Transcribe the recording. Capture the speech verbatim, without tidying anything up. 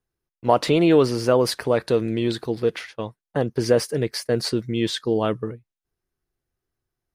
Martini was a zealous collector of musical literature and possessed an extensive musical library.